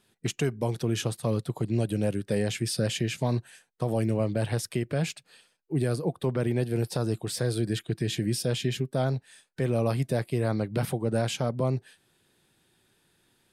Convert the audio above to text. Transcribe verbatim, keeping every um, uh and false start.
és több banktól is azt hallottuk, hogy nagyon erőteljes visszaesés van tavaly novemberhez képest. Ugye az októberi negyvenöt százalékos szerződéskötési visszaesés után például a hitelkérelmek befogadásában